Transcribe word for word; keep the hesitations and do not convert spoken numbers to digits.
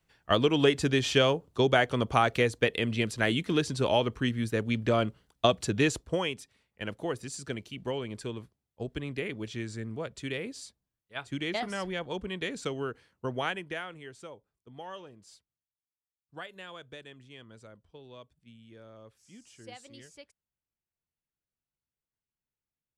are a little late to this show, go back on the podcast, BetMGM Tonight. You can listen to all the previews that we've done up to this point. And, of course, this is going to keep rolling until the opening day, which is in, what, two days? Yeah. Two days yes. from now, we have opening day. So we're, we're winding down here. So the Marlins, right now at BetMGM, as I pull up the uh, futures seventy-six here.